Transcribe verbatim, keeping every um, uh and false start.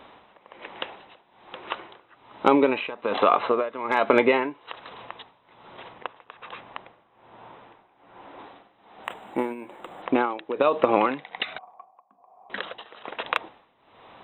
I'm going to shut this off so that don't happen again. And now, without the horn,